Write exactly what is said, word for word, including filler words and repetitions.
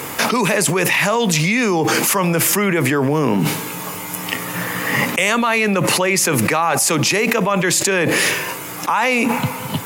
who has withheld you from the fruit of your womb? Am I in the place of God? So Jacob understood, I